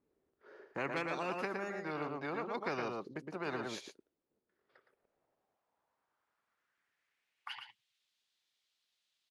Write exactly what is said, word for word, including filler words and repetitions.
Yani ben A T M'ye gidiyorum diyorum, o kadar. Bitti benim iş.